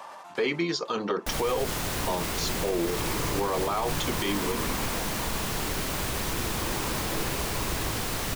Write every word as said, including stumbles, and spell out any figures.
Babies under twelve months old were allowed to be with